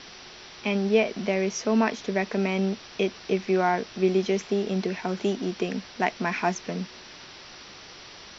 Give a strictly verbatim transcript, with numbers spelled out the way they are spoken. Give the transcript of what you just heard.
and yet there is so much to recommend it if you are religiously into healthy eating like my husband.